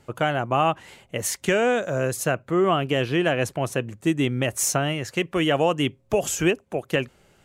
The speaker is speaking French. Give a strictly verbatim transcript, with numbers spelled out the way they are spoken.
avocats à la barre, est-ce que euh, ça peut engager la responsabilité des médecins? Est-ce qu'il peut y avoir des poursuites pour quelqu'un